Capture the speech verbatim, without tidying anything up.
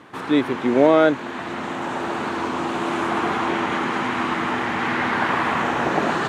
fifty, fifty-one.